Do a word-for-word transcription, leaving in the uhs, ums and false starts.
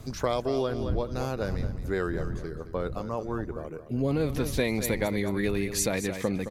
travel and whatnot, I mean, very unclear, but I'm not worried about it. One of the things that got me really excited from the